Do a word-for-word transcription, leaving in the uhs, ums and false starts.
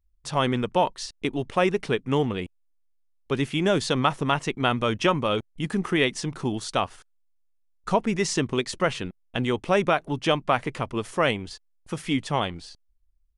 time in the box, it will play the clip normally. But if you know some mathematic mambo jumbo, you can create some cool stuff. Copy this simple expression, and your playback will jump back a couple of frames, for few times.